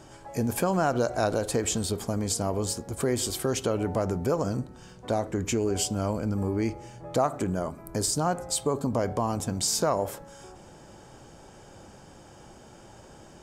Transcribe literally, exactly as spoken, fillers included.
In the film ad adaptations of Fleming's novels, the phrase is first uttered by the villain, Doctor Julius No, in the movie Doctor No. It's not spoken by Bond himself,